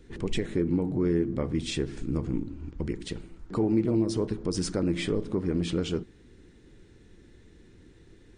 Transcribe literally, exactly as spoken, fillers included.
Pociechy mogły bawić się w nowym obiekcie. Około miliona złotych pozyskanych środków, ja myślę, że